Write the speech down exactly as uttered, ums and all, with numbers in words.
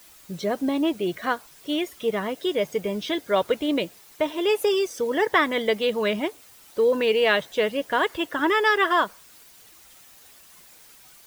जब मैंने देखा कि इस किराए की रेजिडेंशियल प्रॉपर्टी में पहले से ही सोलर पैनल लगे हुए हैं, तो मेरे आश्चर्य का ठिकाना ना रहा।